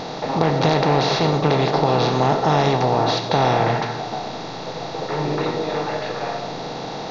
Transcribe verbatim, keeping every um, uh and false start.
But that was simply because my eye was tired.